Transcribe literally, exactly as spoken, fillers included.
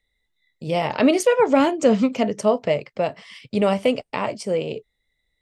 Yeah, I mean, it's a bit of a random kind of topic, but you know, I think actually